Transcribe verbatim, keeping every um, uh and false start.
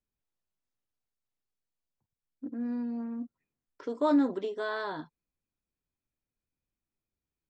음, 그거는 우리가